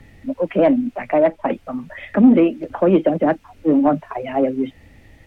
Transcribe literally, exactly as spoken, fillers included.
屋企人大家一齊咁，咁你可以想象一又要安排啊，又要